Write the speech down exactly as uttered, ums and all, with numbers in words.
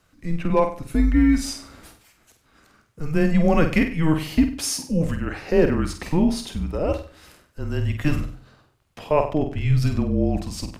Interlock the fingers. And then you want to get your hips over your head or as close to that. And then you can pop up using the wall to support.